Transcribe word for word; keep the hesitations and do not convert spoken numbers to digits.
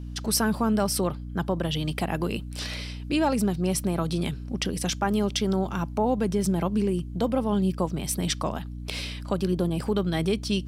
San Juan del Sur na pobreží Nikaraguji. Bývali sme v miestnej rodine, učili sa španielčinu a po obede sme robili dobrovoľníkov v miestnej škole. Chodili do nej chudobné deti,